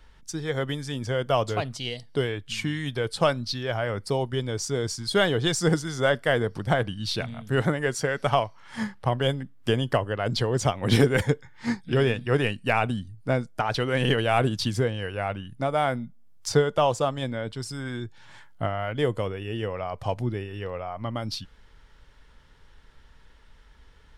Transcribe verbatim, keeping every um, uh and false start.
这些河滨自行车道的串接，对区域的串接，还有周边的设施，虽然有些设施实在盖的不太理想啊，嗯、比如那个车道旁边给你搞个篮球场，我觉得有点有点压力。那打球的人也有压力，骑车人也有压力。那当然车道上面呢，就是呃遛狗的也有啦，跑步的也有啦，慢慢骑。